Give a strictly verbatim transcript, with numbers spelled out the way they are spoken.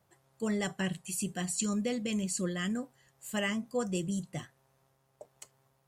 con la participación del venezolano Franco De Vita.